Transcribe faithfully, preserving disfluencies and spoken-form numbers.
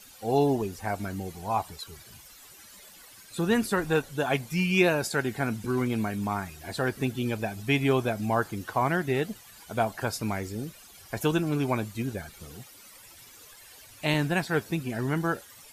always have my mobile office with me. So then start the, the idea started kind of brewing in my mind. I started thinking of that video that Mark and Connor did about customizing. I still didn't really want to do that though. And then I started thinking, I remember